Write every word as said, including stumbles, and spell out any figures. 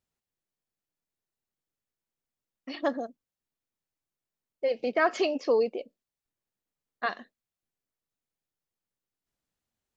对，比较清楚一点啊。